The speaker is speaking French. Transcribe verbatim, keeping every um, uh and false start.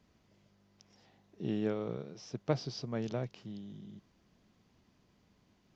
Et euh, c'est pas ce sommeil-là qui,